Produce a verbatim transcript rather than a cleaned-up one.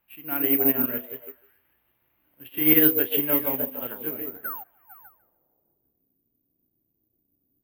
She's not even interested. She is, but she knows almost how to do it.